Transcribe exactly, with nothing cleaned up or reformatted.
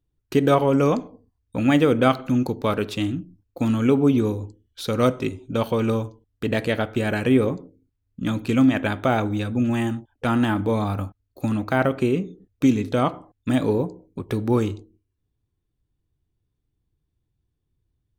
Ki doko lowo ongweco odok tung kupoto ceng kun olubo yo soroti doko lowo pi dakika pyera aryo nyo kilomita apar wiye abongwen tone aboro kun okato ki pilitok me o otoboi.